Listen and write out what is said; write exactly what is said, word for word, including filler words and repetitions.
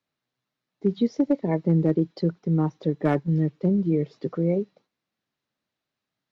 Did you see the garden that it took the master gardener ten years to create?